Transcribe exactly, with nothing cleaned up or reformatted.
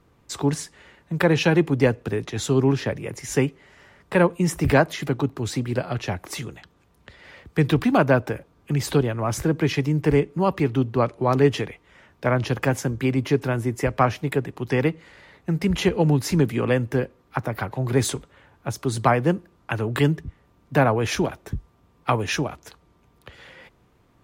Scurs în care și-a repudiat predecesorul și aliații săi, care au instigat și făcut posibilă acea acțiune. Pentru prima dată în istoria noastră, președintele nu a pierdut doar o alegere, dar a încercat să împiedice tranziția pașnică de putere, în timp ce o mulțime violentă ataca Congresul, a spus Biden, adăugând, dar au eșuat. Au eșuat.